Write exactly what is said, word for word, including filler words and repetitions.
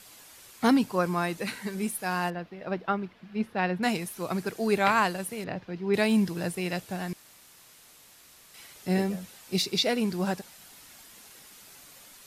Amikor majd visszaáll az élet, vagy amikor visszaáll, ez nehéz szó, amikor újra áll az élet, vagy újra indul az élet talán. Öm, és, és elindulhat